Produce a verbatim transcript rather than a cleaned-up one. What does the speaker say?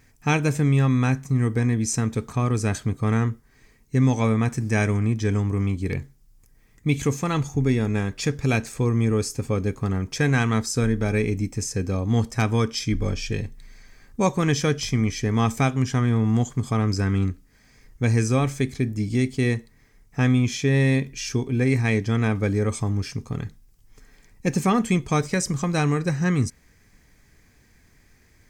هر دفعه میام متنی رو بنویسم تا کار رو زخمی کنم، یه مقاومت درونی جلوم رو میگیره. میکروفونم خوبه یا نه، چه پلتفرمی رو استفاده کنم، چه نرم افزاری برای ادیت صدا، محتوا چی باشه، واکنشات چی میشه، موفق میشم یا مخ میخورم زمین و هزار فکر دیگه که همیشه شعله هیجان اولیه رو خاموش میکنه. اتفاقا تو این پادکست میخوام در مورد همین